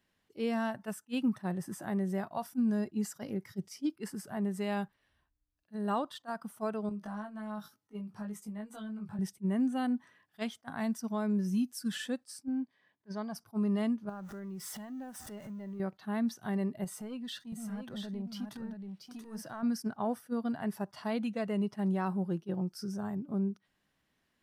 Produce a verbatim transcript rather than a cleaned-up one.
Eher das Gegenteil. Es ist eine sehr offene Israel-Kritik. Es ist eine sehr lautstarke Forderung danach, den Palästinenserinnen und Palästinensern Rechte einzuräumen, sie zu schützen. Besonders prominent war Bernie Sanders, der in der New York Times einen Essay geschrieben Essay hat, unter dem, Titel, unter dem Titel, die U S A müssen aufhören, ein Verteidiger der Netanyahu-Regierung zu sein. Und